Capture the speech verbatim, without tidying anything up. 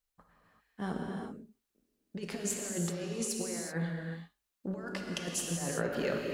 Um, because there are days where work gets the better of you.